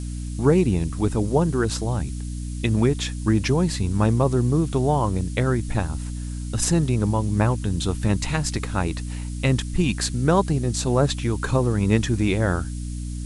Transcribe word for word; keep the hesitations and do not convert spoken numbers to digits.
radiant with a wondrous light, in which, rejoicing, my mother moved along an airy path, ascending among mountains of fantastic height, and peaks melting in celestial coloring into the air.